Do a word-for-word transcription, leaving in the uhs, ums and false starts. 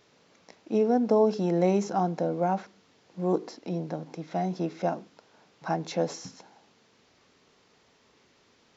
even though he laced on the rough road in the defence he felt punches